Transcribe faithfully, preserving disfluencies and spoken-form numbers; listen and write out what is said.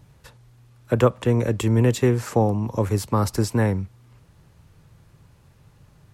adopting a diminutive form of his master's name.